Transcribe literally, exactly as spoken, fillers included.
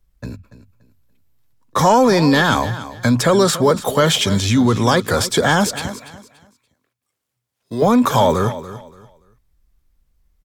Call in now and tell us what questions you would like us to ask him. One caller